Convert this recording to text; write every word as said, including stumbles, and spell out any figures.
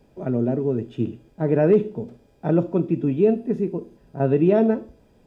a lo largo de Chile. Agradezco a los constituyentes y Adriana